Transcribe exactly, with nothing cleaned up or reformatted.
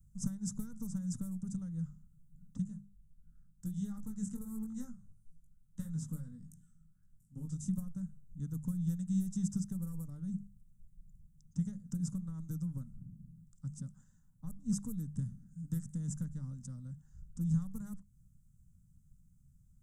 Sine square, तो sine square ऊपर चला गया, ठीक है। तो ये आपका किसके बराबर बन गया, टेन स्क्वायर है। बहुत अच्छी बात है, ये देखो यानी कि ये चीज़ तो इसके बराबर आ गई, ठीक है। तो इसको नाम दे दो वन। अच्छा अब इसको लेते हैं, देखते हैं इसका क्या हाल चाल है। तो यहाँ पर आप